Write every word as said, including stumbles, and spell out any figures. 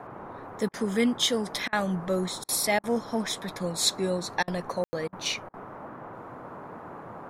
The provincial town boasts several hospitals, schools and a college.